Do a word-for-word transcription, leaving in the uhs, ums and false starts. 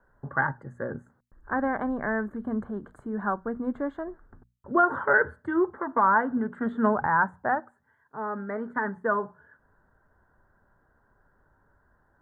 practices. Are there any herbs we can take to help with nutrition? Well, herbs do provide nutritional aspects. Um, many times they'll